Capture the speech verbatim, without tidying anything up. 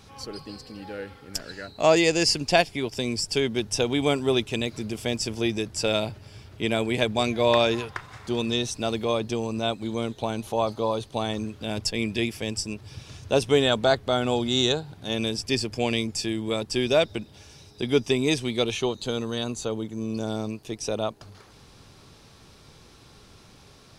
sort of things can you do in that regard? Oh yeah, there's some tactical things too, but uh, we weren't really connected defensively. That uh, you know, we had one guy doing this, another guy doing that. We weren't playing five guys playing uh, team defence, and that's been our backbone all year, and it's disappointing to uh, do that. But the good thing is we got a short turnaround, so we can um, fix that up.